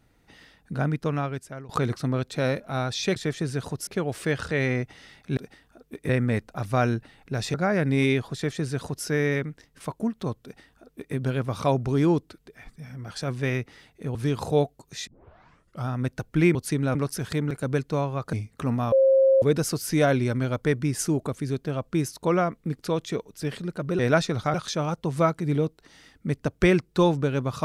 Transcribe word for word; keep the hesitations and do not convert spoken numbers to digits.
גם עיתון הארץ היה לו חלק, זאת אומרת שהשק, חושב שזה חוצקר הופך אה, לאמת, אבל לשגיא אני חושב שזה חוצה פקולטות אה, ברווחה או בריאות. עכשיו אה, עוביר חוק שהמטפלים רוצים, לא צריכים לקבל תואר רקני, כלומר, העובד הסוציאלי, המרפא בעיסוק, הפיזיותרפיסט, כל המקצועות שצריך לקבל, שאלה שלך, הכשרה טובה כדי להיות מטפל טוב ברווחה,